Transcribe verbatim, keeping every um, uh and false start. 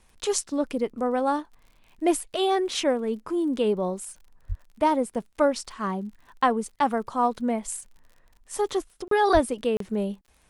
Just look at it, Marilla. Miss Anne Shirley, Green Gables. That is the first time I was ever called Miss. Such a thrill as it gave me.